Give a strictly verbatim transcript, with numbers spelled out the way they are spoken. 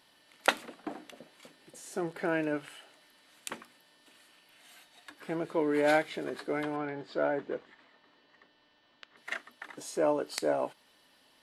it's some kind of chemical reaction that's going on inside the, the cell itself.